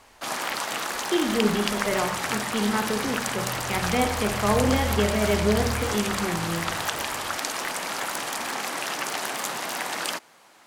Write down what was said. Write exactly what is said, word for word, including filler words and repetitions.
Il giudice però ha filmato tutto e avverte Fowler di avere Burke in pugno.